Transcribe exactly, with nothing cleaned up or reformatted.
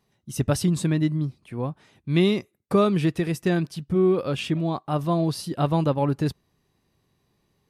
Il s'est passé une semaine et demie, tu vois. Mais comme j'étais resté un petit peu chez moi avant aussi, avant d'avoir le test